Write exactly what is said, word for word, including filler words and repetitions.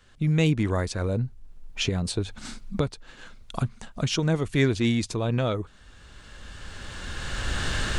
"You may be right, Ellen," she answered, "but I, I shall never feel at ease till I know."